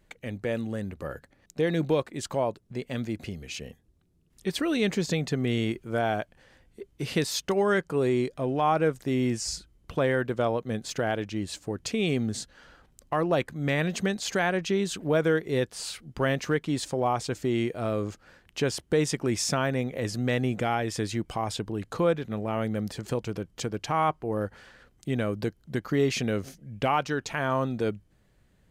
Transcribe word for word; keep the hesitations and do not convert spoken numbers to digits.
and Ben Lindbergh. Their new book is called The M V P Machine. It's really interesting to me that historically, a lot of these player development strategies for teams are like management strategies, whether it's Branch Rickey's philosophy of just basically signing as many guys as you possibly could and allowing them to filter the, to the top, or, you know, the the creation of Dodger Town, the